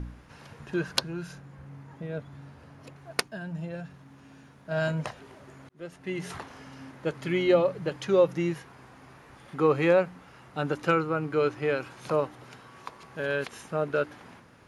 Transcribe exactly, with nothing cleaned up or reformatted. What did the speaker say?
two screws here and here, and this piece, the three, uh, the two of these go here, and the third one goes here. So uh, it's not that